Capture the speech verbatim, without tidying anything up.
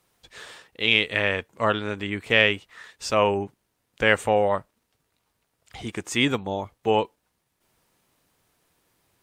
uh, Ireland and the U K, so therefore he could see them more. But